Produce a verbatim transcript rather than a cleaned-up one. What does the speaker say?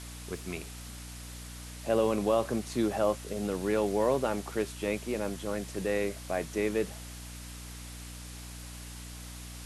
with me. Hello and welcome to Health in the Real World. I'm Chris Janke and I'm joined today by David